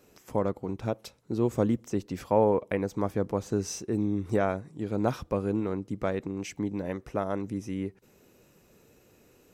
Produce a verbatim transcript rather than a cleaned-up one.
Vordergrund hat. So verliebt sich die Frau eines Mafia-Bosses in ja ihre Nachbarin und die beiden schmieden einen Plan, wie sie